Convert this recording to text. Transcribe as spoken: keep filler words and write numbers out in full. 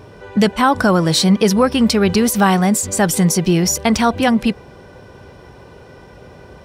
The PAL Coalition is working to reduce violence, substance abuse, and help young people